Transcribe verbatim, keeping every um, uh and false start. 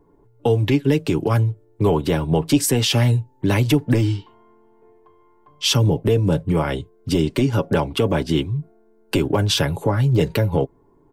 ôm riết lấy Kiều Oanh ngồi vào một chiếc xe sang lái dút đi. Sau một đêm mệt nhoài vì ký hợp đồng cho bà Diễm, Kiều Oanh sảng khoái nhìn căn hộ